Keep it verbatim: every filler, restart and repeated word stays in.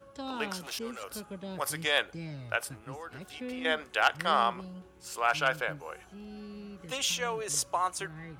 The link's in the show notes. Once again, that's NordVPN dot com slash iFanboy. This show is sponsored